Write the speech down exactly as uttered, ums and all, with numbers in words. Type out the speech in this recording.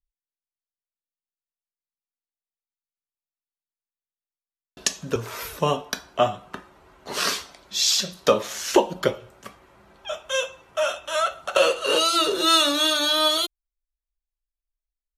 The fuck up. Shut the fuck up.